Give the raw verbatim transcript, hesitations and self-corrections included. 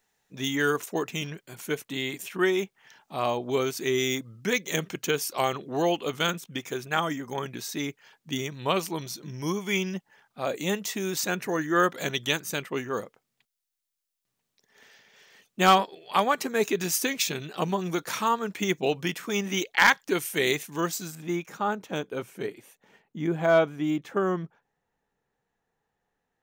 The year fourteen fifty-three uh, was a big impetus on world events, because now you're going to see the Muslims moving uh, into Central Europe and against Central Europe. Now, I want to make a distinction among the common people between the act of faith versus the content of faith. You have the term